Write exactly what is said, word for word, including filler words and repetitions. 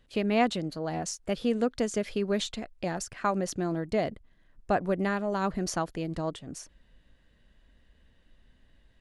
He imagined, alas, that he looked as if he wished to ask how Miss Milner did, but would not allow himself the indulgence.